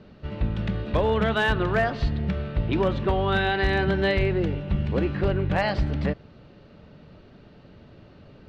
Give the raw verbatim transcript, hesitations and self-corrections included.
Bolder than the rest, he was going in the Navy, but he couldn't pass the test.